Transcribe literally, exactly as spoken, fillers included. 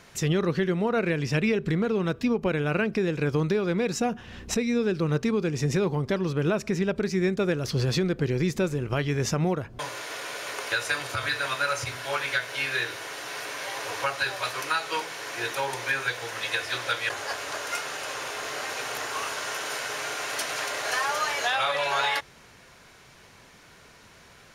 El señor Rogelio Mora realizaría el primer donativo para el arranque del redondeo de Mersa, seguido del donativo del licenciado Juan Carlos Velázquez y la presidenta de la Asociación de Periodistas del Valle de Zamora. Que hacemos también de manera simbólica aquí del, por parte del patronato y de todos los medios de comunicación también. Bravo, Bravo María.